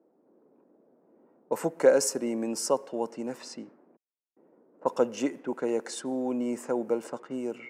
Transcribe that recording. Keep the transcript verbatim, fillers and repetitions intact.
وفك أسري من سطوة نفسي، فقد جئتك يكسوني ثوب الفقير